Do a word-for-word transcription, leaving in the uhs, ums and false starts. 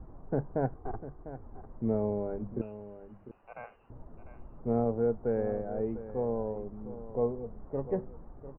No manches. No, fíjate, ahí con, con creo que